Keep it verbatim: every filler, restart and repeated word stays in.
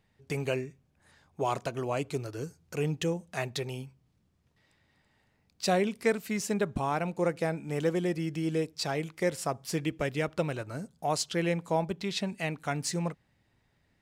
തിങ്കൾ. വാർത്തകൾ വായിക്കുന്നത് റിൻറ്റോ ആന്റണി. ചൈൽഡ് കെയർ ഫീസിന്റെ ഭാരം കുറയ്ക്കാൻ നിലവിലെ രീതിയിലെ child care subsidy പര്യാപ്തമല്ലെന്ന് Australian competition and consumer